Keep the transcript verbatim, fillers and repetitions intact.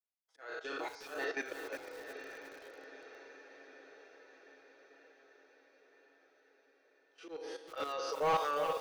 شوف أنا صراحة